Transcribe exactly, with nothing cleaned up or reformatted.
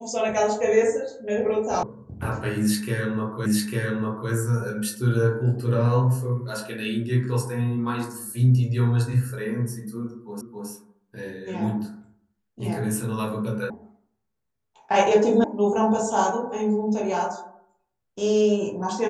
Só naquelas cabeças, mas brutal. Há países que é uma coisa, que é uma coisa, a mistura cultural, foi- acho que é na Índia que eles têm mais de vinte idiomas diferentes e tudo, poça, poça. É Yeah, muito. E a yeah. cabeça não dava para tanto. Ah, eu estive no verão passado em voluntariado e nós temos